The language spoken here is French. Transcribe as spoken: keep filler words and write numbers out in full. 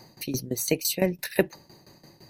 dimorphisme sexuel très